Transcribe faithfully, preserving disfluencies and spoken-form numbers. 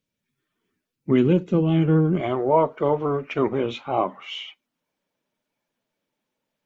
We lit the lantern and walked over to his house.